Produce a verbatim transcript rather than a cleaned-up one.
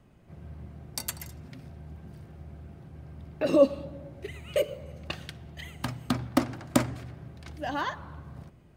Is it hot?